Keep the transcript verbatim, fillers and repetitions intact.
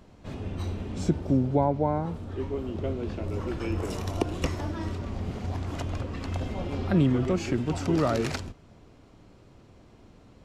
是古娃娃。结果你刚才想的是这个。啊，你们都选不出来。